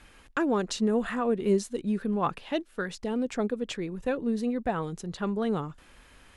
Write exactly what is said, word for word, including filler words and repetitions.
I want to know how it is that you can walk headfirst down the trunk of a tree without losing your balance and tumbling off.